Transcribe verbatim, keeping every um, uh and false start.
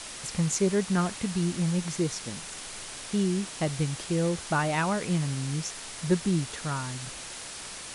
is considered not to be in existence. He had been killed by our enemies, the Bee tribe.